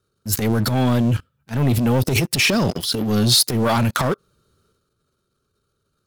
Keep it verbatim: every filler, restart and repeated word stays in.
They were gone. I don't even know if they hit the shelves. It was, they were on a cart.